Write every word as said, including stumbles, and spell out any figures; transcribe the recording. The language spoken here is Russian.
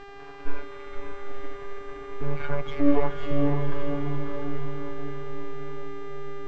Не хочу архив.